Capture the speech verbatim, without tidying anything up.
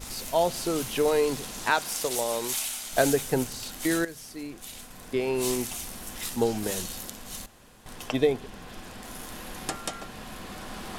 also joined Absalom, and the conspiracy gained momentum. You think